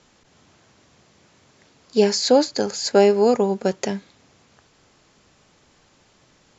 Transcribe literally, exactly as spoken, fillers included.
я создал своего робота